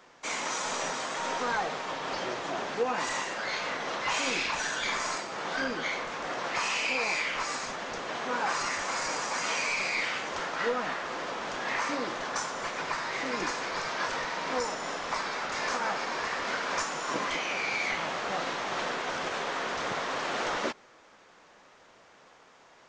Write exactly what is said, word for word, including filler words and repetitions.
Five, one, two, three, four, five, one, two, three, four, five.